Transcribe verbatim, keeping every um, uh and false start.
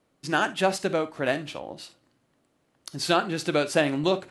It's not just about credentials. It's not just about saying, look,